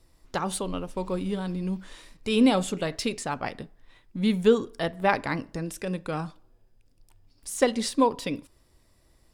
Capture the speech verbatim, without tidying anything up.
dagsordner, der foregår i Iran lige nu. Det ene er jo solidaritetsarbejde. Vi ved, at hver gang danskerne gør selv de små ting,